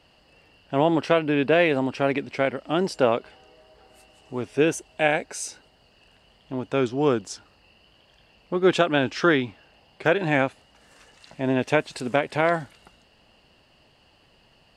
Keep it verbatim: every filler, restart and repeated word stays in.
And what I'm going to try to do today is I'm going to try to get the tractor unstuck with this axe and with those woods. We'll go chop down a tree, cut it in half, and then attach it to the back tire